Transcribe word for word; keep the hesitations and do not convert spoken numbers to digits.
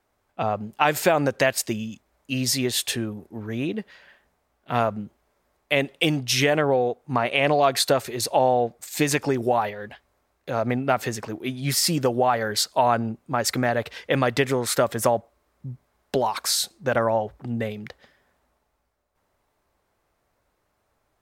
Um, I've found that that's the easiest to read. Um, and in general, my analog stuff is all physically wired. Uh, I mean, not physically. You see the wires on my schematic, and my digital stuff is all blocks that are all named.